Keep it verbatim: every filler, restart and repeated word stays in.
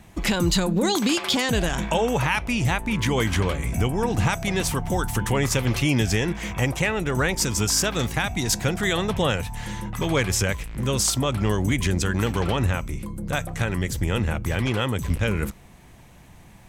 Come to World Beat Canada. Oh, happy, happy, joy, joy. The World Happiness Report for twenty seventeen is in, and Canada ranks as the seventh happiest country on the planet. But wait a sec, those smug Norwegians are number one happy. That kind of makes me unhappy. I mean, I'm a competitive